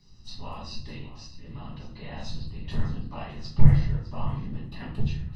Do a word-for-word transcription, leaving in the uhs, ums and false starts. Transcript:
This law states the amount of gas is determined by its pressure, volume, and temperature.